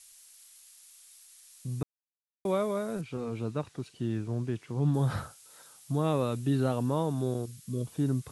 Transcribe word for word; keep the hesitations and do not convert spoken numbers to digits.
Bah, ouais, ouais, je j'adore tout ce qui est zombie, tu vois? Moi moi, heu, bizarrement, mon mon film